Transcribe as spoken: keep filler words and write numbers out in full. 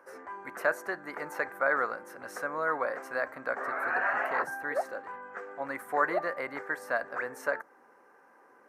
We tested the insect virulence in a similar way to that conducted for the P K S three study. Only forty to eighty percent of insect